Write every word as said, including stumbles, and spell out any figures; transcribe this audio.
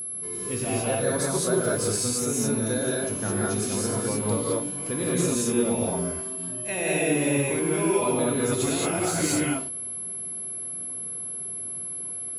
Esatto. Abbiamo scoperto sostanzialmente, giocando, ci siamo resi conto che noi non si deve muovere. E quello almeno cosa c'è.